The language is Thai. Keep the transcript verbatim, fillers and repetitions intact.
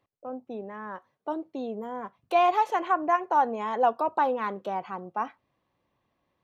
ต้นปีหน้า ต้นปีหน้า แกถ้าฉันทำดั้งตอนเนี้ย แล้วก็ไปงานแกทันเปล่า?